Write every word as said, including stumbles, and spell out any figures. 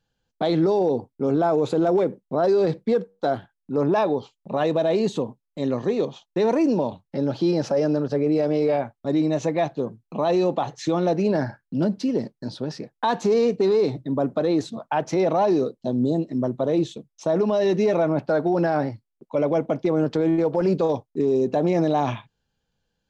País Lobo, Los Lagos en la web. Radio Despierta, Los Lagos. Radio Paraíso, en Los Ríos. T V Ritmo, en Los Higgins, allá donde nuestra querida amiga María Ignacia Castro. Radio Pasión Latina, no en Chile, en Suecia. H E T V, en Valparaíso. H E Radio, también en Valparaíso. Salud Madre Tierra, nuestra cuna, con la cual partimos nuestro querido Polito, eh, también en la